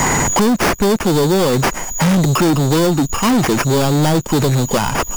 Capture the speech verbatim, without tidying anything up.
Great spiritual rewards and great worldly prizes were alike within her grasp.